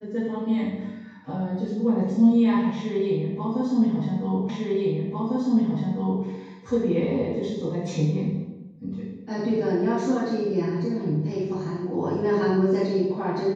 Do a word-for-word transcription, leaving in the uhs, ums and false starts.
这方面，呃，就是不管在综艺啊，还是演员包装上面，好像都是演员包装上面好像都特别就是走在前面，感觉。哎，对的，你要说到这一点还真的很佩服韩国，因为韩国在这一块儿真